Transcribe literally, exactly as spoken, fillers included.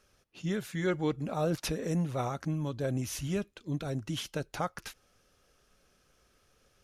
Hierfür wurden alte n-Wagen modernisiert und ein dichter Takt